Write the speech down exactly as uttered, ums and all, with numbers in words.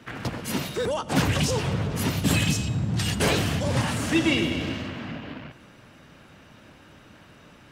C D